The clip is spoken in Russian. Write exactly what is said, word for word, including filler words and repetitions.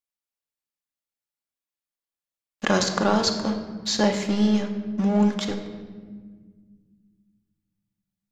Раскраска София мультик.